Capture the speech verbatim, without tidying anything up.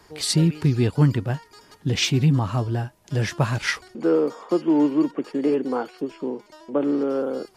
کیسې په یوې غونډې به له شعري محاوله لږ بهر شو. د ښځو حضور پکې ډېر محسوس و. بل